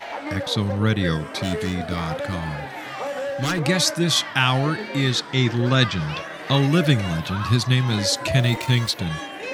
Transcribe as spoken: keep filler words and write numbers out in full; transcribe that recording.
X Zone Radio T V dot com. My guest this hour is a legend, a living legend. His name is Kenny Kingston.